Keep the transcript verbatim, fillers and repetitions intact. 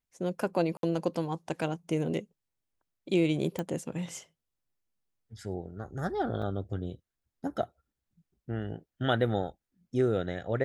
その過去にこんなこともあったからっていうので、有利に立てそうやし。そう、な、なんやろな、あの子に。なんか、うん。まあでも、言うよね。俺